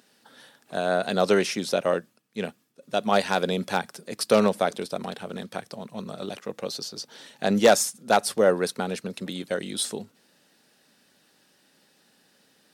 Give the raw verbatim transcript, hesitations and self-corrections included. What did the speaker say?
uh, and other issues that are, you know, that might have an impact, external factors that might have an impact on, on the electoral processes. And yes, that's where risk management can be very useful.